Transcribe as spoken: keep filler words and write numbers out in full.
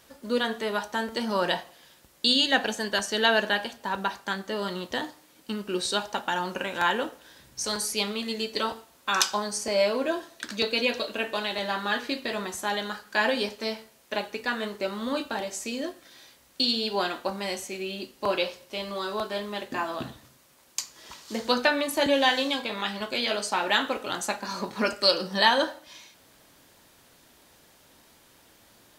durante bastantes horas. Y la presentación la verdad que está bastante bonita, incluso hasta para un regalo. Son cien mililitros a once euros. Yo quería reponer el Amalfi, pero me sale más caro y este es prácticamente muy parecido. Y bueno, pues me decidí por este nuevo del Mercadona. Después también salió la línea, que me imagino que ya lo sabrán porque lo han sacado por todos lados.